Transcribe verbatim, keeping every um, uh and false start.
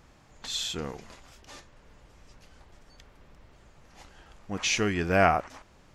So let's show you that.